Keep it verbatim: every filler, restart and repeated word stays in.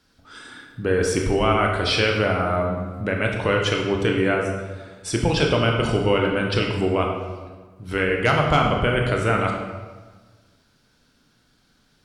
בסיפורה הקשה והבאמת כואב של רות אליעז, סיפור שתומד בחובו אלמנט של גבורה. וגם הפעם בפרק הזה אנחנו